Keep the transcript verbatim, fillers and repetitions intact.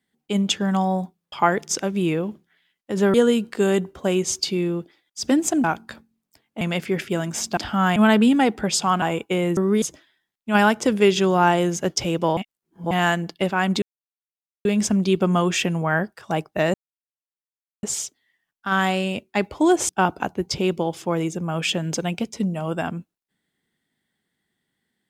internal parts of you is a really good place to spend some time if you're feeling stuck. Time. When I mean by persona is, you know, I like to visualize a table, and if I'm do- doing some deep emotion work like this, I I pull us up at the table for these emotions, and I get to know them.